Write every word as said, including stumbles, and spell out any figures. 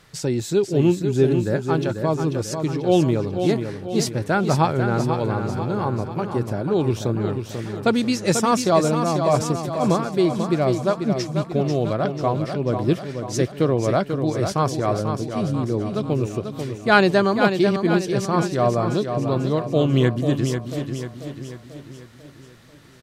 sayısı onun üzerinde ancak fazla da sıkıcı olmayalım diye nispeten daha önemli olanlarını anlatmak yeterli olur sanıyorum. Tabii biz esans yağlarından bahsettik ama belki biraz da uç bir konu olarak kalmış olabilir. Sektör olarak bu esans yağlarındaki hile hurda konusu. Yani demem o ki hepimiz esans yağlarını kullanıyor olmayabiliriz.